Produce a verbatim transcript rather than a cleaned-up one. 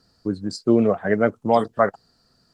وسبيستون والحاجات دي، انا كنت بقعد اتفرج.